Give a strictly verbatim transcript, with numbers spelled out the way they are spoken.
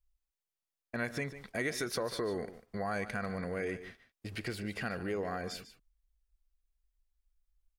and I think I guess it's also why it kind of went away, is because we kind of realized